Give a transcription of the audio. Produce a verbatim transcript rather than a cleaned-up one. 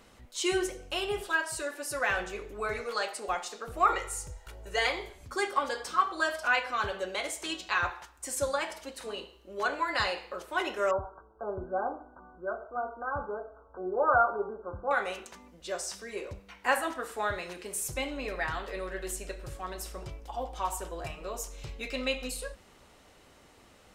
Choose any flat surface around you where you would like to watch the performance. Then, click on the top left icon of the MetaStage app to select between One More Night or Funny Girl, and then, just like magic, Laura will be performing just for you. As I'm performing, you can spin me around in order to see the performance from all possible angles. You can make me super